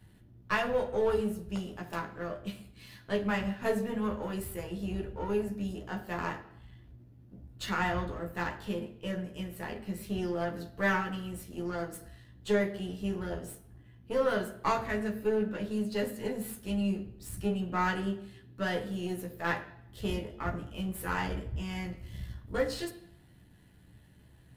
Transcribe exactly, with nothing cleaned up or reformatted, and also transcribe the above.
I will always be a fat girl. Like my husband would always say, he would always be a fat child or fat kid in the inside, because he loves brownies, he loves jerky, he loves he loves all kinds of food, but he's just in a skinny skinny body, but he is a fat kid on the inside. And let's just